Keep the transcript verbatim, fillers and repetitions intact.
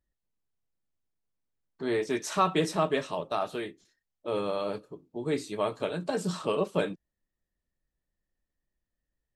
对，这差别差别好大，所以呃不不会喜欢，可能但是河粉